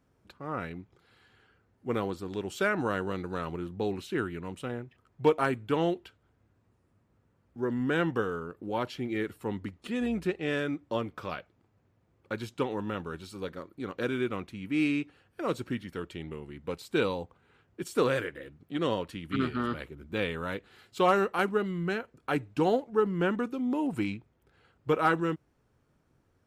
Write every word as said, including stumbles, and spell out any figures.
time when I was a little samurai running around with his bowl of cereal, you know what I'm saying? But I don't remember watching it from beginning to end uncut. I just don't remember. It just is like, a, you know, edited on T V. I know it's a P G thirteen movie, but still, it's still edited. You know how T V mm-hmm. is back in the day, right? So I, I remember. I don't remember the movie, but I remember